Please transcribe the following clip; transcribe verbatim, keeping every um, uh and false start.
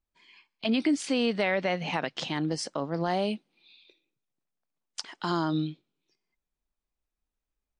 And you can see there that they have a canvas overlay. Um,